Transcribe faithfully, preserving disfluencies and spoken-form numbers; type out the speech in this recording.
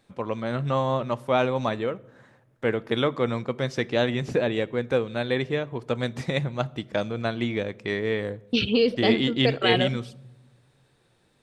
Por lo menos no, no fue algo mayor. Pero qué loco, nunca pensé que alguien se daría cuenta de una alergia justamente masticando una liga, que, que Está i- súper in- es raro. inus-